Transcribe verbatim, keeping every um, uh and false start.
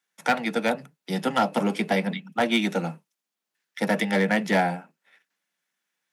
Kan gitu kan, ya itu nggak perlu kita inget-inget lagi gitu loh, kita tinggalin aja.